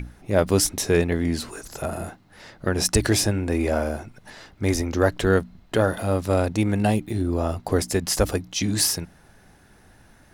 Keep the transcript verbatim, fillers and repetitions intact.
Yeah, I've listened to interviews with uh, Ernest Dickerson, the uh, amazing director of of uh, Demon Knight, who uh, of course did stuff like Juice and